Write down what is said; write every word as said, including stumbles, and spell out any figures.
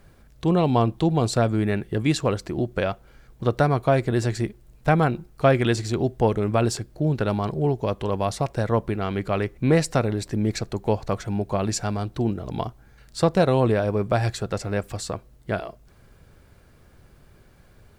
Tunnelma on tummansävyinen ja visuaalisesti upea, mutta tämä kaiken lisäksi, tämän kaiken lisäksi uppouduin välissä kuuntelemaan ulkoa tulevaa sateen ropinaa, mikä oli mestarillisesti miksattu kohtauksen mukaan lisäämään tunnelmaa. Sateen roolia ei voi väheksyä tässä leffassa, ja